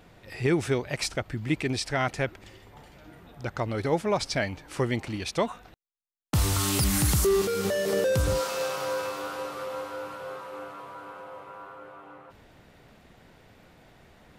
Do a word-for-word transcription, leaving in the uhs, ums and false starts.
heel veel extra publiek in de straat hebt, dat kan nooit overlast zijn voor winkeliers, toch?